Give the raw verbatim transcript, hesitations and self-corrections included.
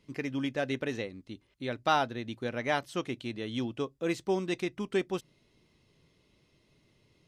incredulità dei presenti e al padre di quel ragazzo che chiede aiuto risponde che tutto è possibile.